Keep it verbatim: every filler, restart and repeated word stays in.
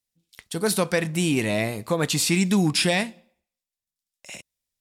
Cioè questo per dire come ci si riduce